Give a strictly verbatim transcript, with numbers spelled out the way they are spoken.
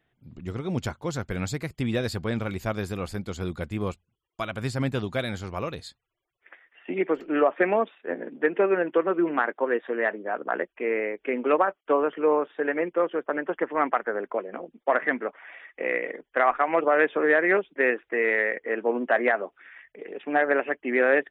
yo creo que muchas cosas, pero no sé qué actividades se pueden realizar desde los centros educativos para precisamente educar en esos valores. Sí, pues lo hacemos dentro de un entorno de un marco de solidaridad, ¿vale? Que, que engloba todos los elementos o estamentos que forman parte del cole, ¿no? Por ejemplo, eh, trabajamos valores solidarios desde el voluntariado. Es una de las actividades